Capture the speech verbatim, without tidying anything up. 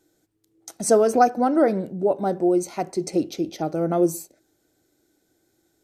So I was like wondering what my boys had to teach each other, and I was